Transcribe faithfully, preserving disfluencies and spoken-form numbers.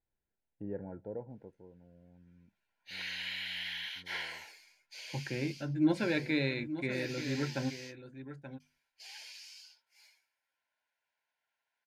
Guillermo del Toro junto con un, un libro. Ok, no sabía Ok, que, no que sabía los libros que, también... que los libros también...